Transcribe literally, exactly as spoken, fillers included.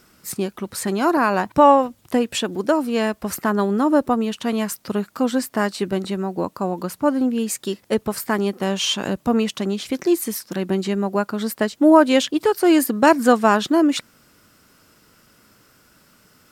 istnieje klub seniora, ale po tej przebudowie powstaną nowe pomieszczenia, z których korzystać będzie mogło koło gospodyń wiejskich. Powstanie też pomieszczenie świetlicy, z której będzie mogła korzystać młodzież. I to, co jest bardzo ważne, myślę,